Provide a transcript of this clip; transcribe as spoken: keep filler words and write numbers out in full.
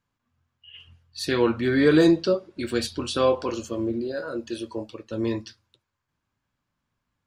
Se volvió violento y fue expulsado por su familia ante su comportamiento.